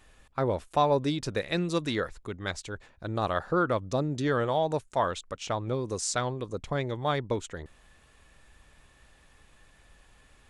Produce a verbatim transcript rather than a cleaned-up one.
I will follow thee to the ends of the earth, good master, and not a herd of dun deer in all the forest but shall know the sound of the twang of my bowstring.